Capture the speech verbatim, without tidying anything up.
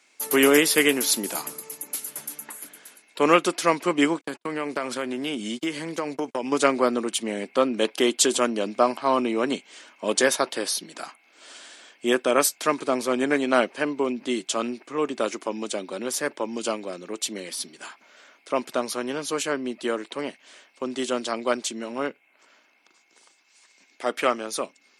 브이오에이 세계뉴스입니다. 도널드 트럼프 미국 대통령 당선인이 이 기 행정부 법무장관으로 지명했던 맷 게이츠 전 연방 하원 의원이 어제 사퇴했습니다. 이에 따라 트럼프 당선인은 이날 펜 본디 전 플로리다주 법무장관을 새 법무장관으로 지명했습니다. 트럼프 당선인은 소셜미디어를 통해 본디 전 장관 지명을 발표하면서